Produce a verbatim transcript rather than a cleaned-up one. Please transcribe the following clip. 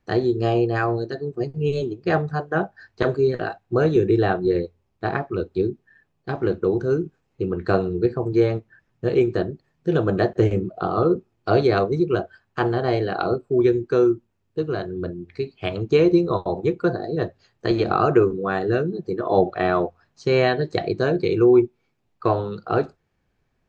tại vì ngày nào người ta cũng phải nghe những cái âm thanh đó, trong khi là mới vừa đi làm về đã áp lực dữ, áp lực đủ thứ, thì mình cần cái không gian nó yên tĩnh. Tức là mình đã tìm ở ở vào, ví dụ là anh ở đây là ở khu dân cư, tức là mình cái hạn chế tiếng ồn nhất có thể rồi, tại vì ở đường ngoài lớn thì nó ồn ào, xe nó chạy tới chạy lui. Còn ở